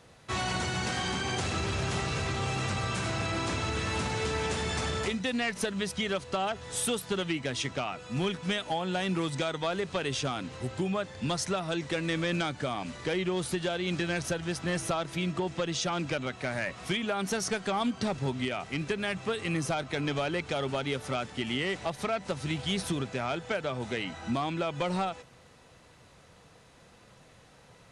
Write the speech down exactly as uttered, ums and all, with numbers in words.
Internet service की रफ्तार सुस्त रवि का शिकार। मुल्क में ऑनलाइन रोजगार वाले परेशान, हुकूमत मसला हल करने में नाकाम। कई रोज से जारी इंटरनेट सर्विस ने सार्फिन को परेशान कर रखा है। फ्रीलांसर्स का काम ठप हो गया। इंटरनेट पर इन्हिसार करने वाले कारोबारी अफराद के लिए अफरा तफरी की सूरत हाल पैदा हो गई। मामला बढ़ा